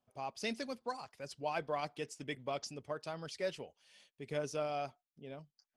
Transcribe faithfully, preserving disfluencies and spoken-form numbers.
pop. Same thing with Brock. That's why Brock gets the big bucks in the part-timer schedule, because, uh, you know,